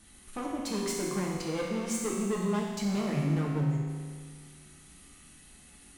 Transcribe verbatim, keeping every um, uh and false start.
Father takes for granted at least that you would like to marry a nobleman.